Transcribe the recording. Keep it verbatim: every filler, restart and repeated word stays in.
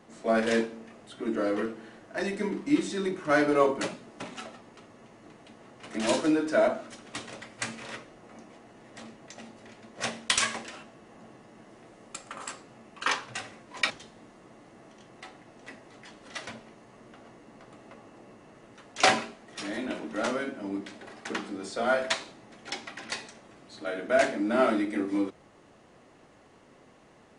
flathead screwdriver, and you can easily pry it open. You can open the top. Okay, now we'll grab it and we'll put it to the side, slide it back, and now you can remove it.